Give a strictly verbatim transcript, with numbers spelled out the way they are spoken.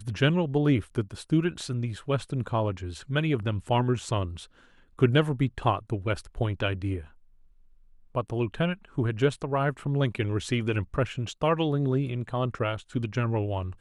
The general belief that the students in these Western colleges, many of them farmers' sons, could never be taught the West Point idea. But the lieutenant who had just arrived from Lincoln received an impression startlingly in contrast to the general one